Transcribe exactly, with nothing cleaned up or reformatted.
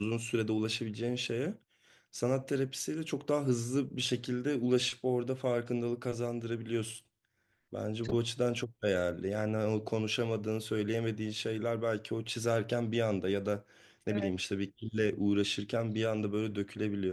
uzun sürede ulaşabileceğin şeye sanat terapisiyle çok daha hızlı bir şekilde ulaşıp orada farkındalık kazandırabiliyorsun. Bence bu açıdan çok değerli. Yani o konuşamadığın, söyleyemediğin şeyler belki o çizerken bir anda ya da ne bileyim Evet. işte bir kille uğraşırken bir anda böyle dökülebiliyor.